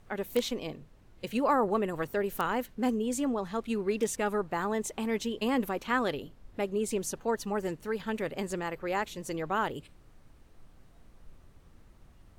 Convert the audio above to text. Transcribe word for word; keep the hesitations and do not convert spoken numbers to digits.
are deficient in. If you are a woman over thirty-five, magnesium will help you rediscover balance, energy, and vitality. Magnesium supports more than three hundred enzymatic reactions in your body